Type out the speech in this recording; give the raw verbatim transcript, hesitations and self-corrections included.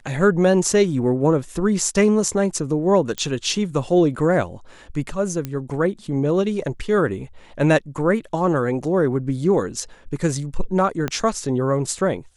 I heard men say you were one of three stainless knights of the world that should achieve the Holy Grail, because of your great humility and purity, and that great honor and glory would be yours, because you put not your trust in your own strength,